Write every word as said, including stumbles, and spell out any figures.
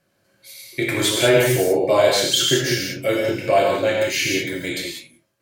It was paid for by a subscription opened by the Lancashire Committee.